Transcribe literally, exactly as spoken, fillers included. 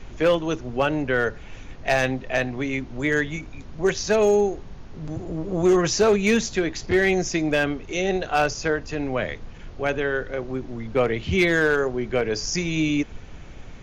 filled with wonder, and and we we're we're so we were so used to experiencing them in a certain way. Whether we, we go to hear, we go to see,